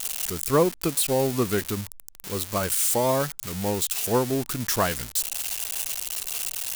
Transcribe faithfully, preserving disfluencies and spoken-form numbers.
The throat that swallowed the victim was by far the most horrible contrivance.